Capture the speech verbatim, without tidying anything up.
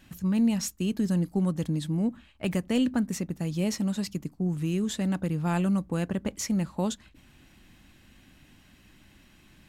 Μαθημένοι αστεί του ιδονικού μοντερνισμού εγκατέλειπαν τις επιταγές ενός ασκητικού βίου σε ένα περιβάλλον όπου έπρεπε συνεχώς